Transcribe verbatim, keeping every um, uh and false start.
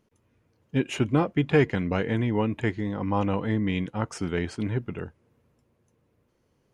It should not be taken by anyone taking a monoamine oxidase inhibitor.